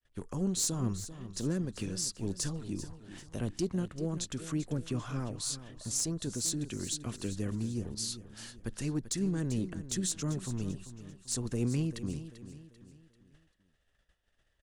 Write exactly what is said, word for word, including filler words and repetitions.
Your own son, Telemachus, will tell you that I did not want to frequent your house and sing to the suitors after their meals, but they were too many and too strong for me, so they made me.